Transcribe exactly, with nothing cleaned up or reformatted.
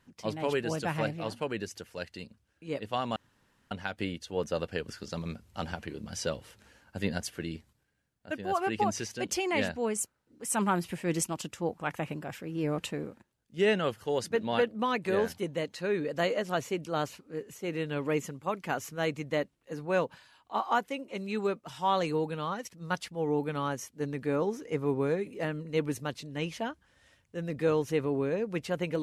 teenage I was probably boy just deflect- I was probably just deflecting. Yep. If I'm unhappy towards other people, it's because I'm unhappy with myself. I think that's pretty. I but think boy, that's pretty but consistent. But teenage yeah. boys sometimes prefer just not to talk. Like they can go for a year or two. Yeah, no, of course. But, but, my, but my girls yeah. did that too. They, as I said last, said in a recent podcast, they did that as well. I, I think, and you were highly organised, much more organised than the girls ever were. Um, Ned was much neater than the girls ever were, which I think a